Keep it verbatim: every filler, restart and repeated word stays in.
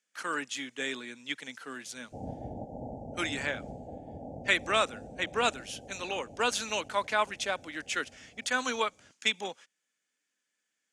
encourage you daily, and you can encourage them. Who do you have? Hey, brother. Hey, brothers in the Lord. Brothers in the Lord, call Calvary Chapel your church. You tell me what people